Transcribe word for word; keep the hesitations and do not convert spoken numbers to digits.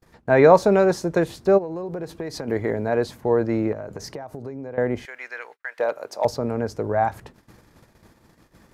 Now you also notice that there's still a little bit of space under here, and that is for the, uh, the scaffolding that I already showed you that it will print out. It's also known as the raft.